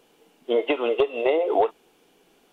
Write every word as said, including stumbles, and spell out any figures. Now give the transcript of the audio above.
hin jiru hin jenne